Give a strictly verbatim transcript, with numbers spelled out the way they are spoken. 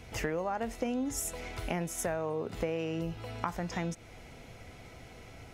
through a lot of things, and so they oftentimes